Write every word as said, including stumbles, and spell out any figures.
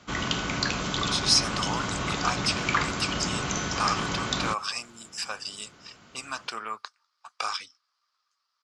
Ce syndrome est actuellement étudié par le docteur Rémi Favier, hématologue à Paris.